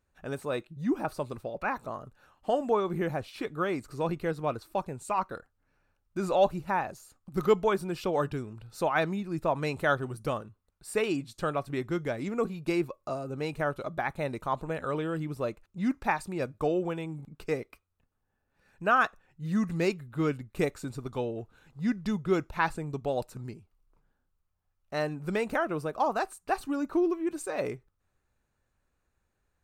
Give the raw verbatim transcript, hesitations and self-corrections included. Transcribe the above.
And it's like, you have something to fall back on. Homeboy over here has shit grades because all he cares about is fucking soccer. This is all he has. The good boys in the show are doomed. So I immediately thought main character was done. Sage turned out to be a good guy. Even though he gave uh, the main character a backhanded compliment earlier, he was like, you'd pass me a goal-winning kick. Not, you'd make good kicks into the goal. You'd do good passing the ball to me. And the main character was like, oh, that's that's really cool of you to say.